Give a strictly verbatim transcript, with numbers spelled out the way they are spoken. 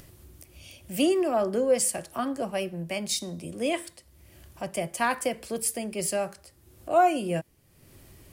Wie nur Louis hat angehoben Menschen die Licht, hat der Tate plötzlich gesagt, oi,